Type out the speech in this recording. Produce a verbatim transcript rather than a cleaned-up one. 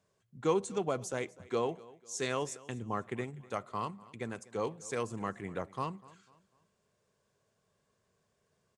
Go to the website go sales and marketing dot com. Again, that's go sales and marketing dot com.